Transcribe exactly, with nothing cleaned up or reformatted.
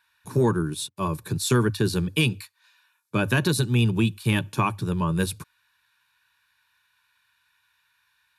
quarters of Conservatism, Incorporated. But that doesn't mean we can't talk to them on this